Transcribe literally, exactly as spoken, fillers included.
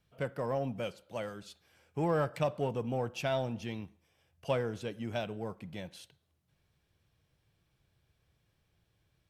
Pick our own best players. Who are a couple of the more challenging players that you had to work against?